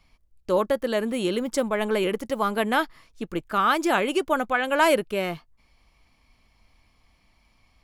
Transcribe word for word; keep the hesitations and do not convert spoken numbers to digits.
தோட்டத்துல இருந்து எலுமிச்சம் பழங்கள எடுத்துட்டு வாங்கன்னா இப்படி காஞ்சு அழுகிப் போன பழங்களா இருக்கே.